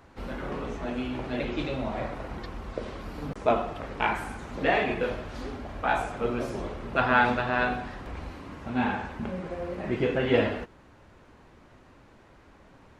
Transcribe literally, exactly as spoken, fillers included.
Lagi dari kiri mulai. Stop. Pas. Udah gitu. Pas. Bagus. Tahan, tahan. Nah, dikit aja.